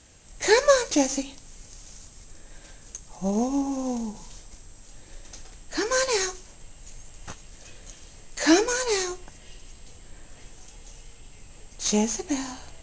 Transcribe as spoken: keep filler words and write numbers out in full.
Come on, Jessie. Oh. Come on out. Come on out. Jezebel.